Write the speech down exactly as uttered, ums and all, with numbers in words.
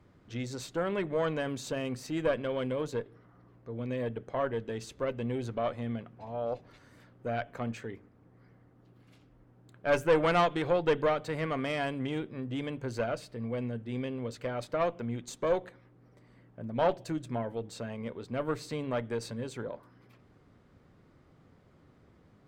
Jesus sternly warned them, saying, "See that no one knows it." But when they had departed, they spread the news about him in all that country. As they went out, behold, they brought to him a man mute and demon-possessed. And when the demon was cast out, the mute spoke. And the multitudes marveled, saying, "It was never seen like this in Israel."